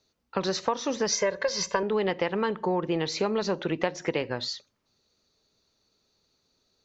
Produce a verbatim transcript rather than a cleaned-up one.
Els esforços de cerca s'estan duent a terme en coordinació amb les autoritats gregues.